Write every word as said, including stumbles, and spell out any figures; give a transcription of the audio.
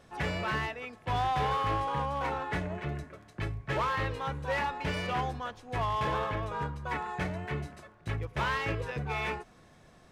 Fighting for. Why must there be so much war? You fight against